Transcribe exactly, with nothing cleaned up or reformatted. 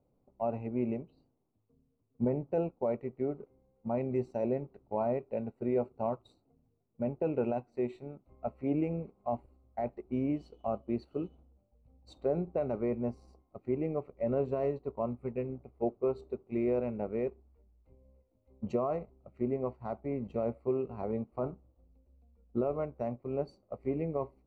or heavy limbs. Mental quietude, mind is silent, quiet and free of thoughts. Mental relaxation, a feeling of at ease or peaceful. Strength and awareness, a feeling of energized, confident, focused, clear and aware. Joy, a feeling of happy, joyful, having fun. Love and thankfulness, a feeling of